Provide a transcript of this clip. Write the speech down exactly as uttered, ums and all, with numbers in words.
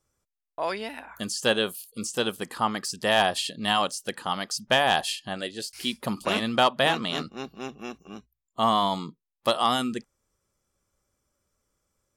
Oh yeah. Instead of instead of the comics dash, now it's the comics bash, and they just keep complaining about Batman. um, but on the